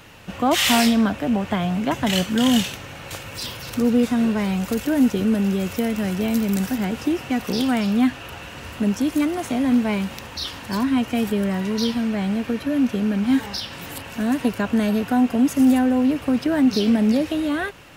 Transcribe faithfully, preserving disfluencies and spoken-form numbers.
cốt thôi nhưng mà cái bộ tàng rất là đẹp luôn. Ruby thân vàng, cô chú anh chị mình về chơi thời gian thì mình có thể chiết ra củ vàng nha. Mình chiết nhánh nó sẽ lên vàng. Đó, hai cây đều là ruby thân vàng nha cô chú anh chị mình ha. Đó, thì cặp này thì con cũng xin giao lưu với cô chú anh chị mình với cái giá